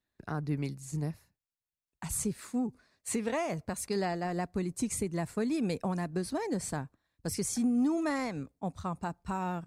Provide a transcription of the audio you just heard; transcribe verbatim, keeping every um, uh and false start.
en deux mille dix-neuf. Ah, c'est fou. C'est vrai, parce que la, la, la politique, c'est de la folie, mais on a besoin de ça. Parce que si nous-mêmes, on ne prend pas part